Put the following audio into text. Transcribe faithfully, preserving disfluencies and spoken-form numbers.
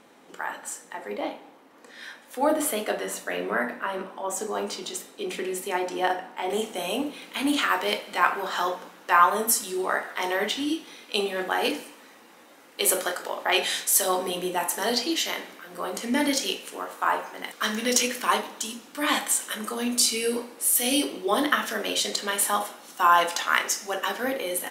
breaths every day. For the sake of this framework, I'm also going to just introduce the idea of anything, any habit that will help balance your energy in your life is applicable, right? So maybe that's meditation. I'm going to meditate for five minutes. I'm going to take five deep breaths. I'm going to say one affirmation to myself five times, whatever it is that